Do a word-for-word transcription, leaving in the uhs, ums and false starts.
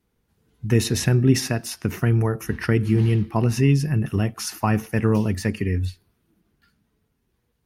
This assembly sets the framework for trade union policies and elects five federal executives.